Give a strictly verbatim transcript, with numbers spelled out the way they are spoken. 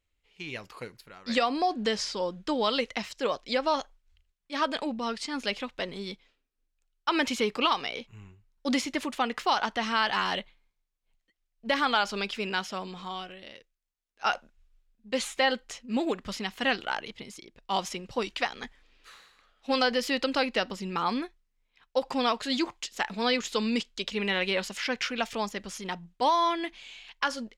Helt sjukt för övrigt. Jag mådde så dåligt efteråt. Jag var jag hade en obehagskänsla i kroppen i ja men tills jag gick och la mig. Mm. Och det sitter fortfarande kvar att det här är det handlar alltså om en kvinna som har ja, beställt mord på sina föräldrar i princip av sin pojkvän. Hon har dessutom tagit död på sin man. Och hon har också gjort så här, hon har gjort så mycket kriminella grejer och så försökt skylla från sig på sina barn. Alltså